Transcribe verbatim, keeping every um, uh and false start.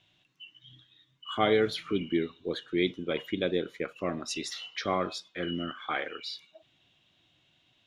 Hires Root Beer was created by Philadelphia pharmacist Charles Elmer Hires.